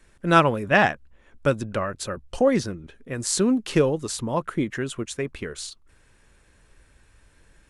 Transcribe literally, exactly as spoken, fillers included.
And not only that, but the darts are poisoned and soon kill the small creatures which they pierce.